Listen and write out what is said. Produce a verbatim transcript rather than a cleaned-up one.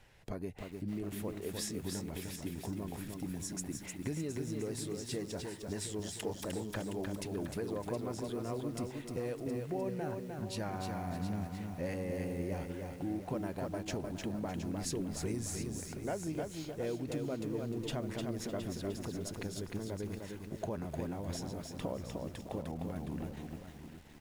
Page iMilford F C kunamba fifteen khuluma ngo fifteen and sixteen ngezinye zezinto esizozitshentsha nesizosicoca lenkano ukuthi ke uvezwa kwamasizwe na ukuthi ubona njani eh ya kukhona kabatsho ukuthi umbandlulise uveziwe ngazi ukuthi umbandlulo omutsha mhlawumbe sikabiza isicheme sakhe ngabe ukhona khona wasizathola ukuthi ukhona umbandlulisi